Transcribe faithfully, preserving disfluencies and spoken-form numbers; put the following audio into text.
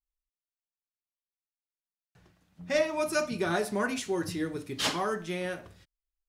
Hey, what's up, you guys? Marty Schwartz here with Guitar Jam.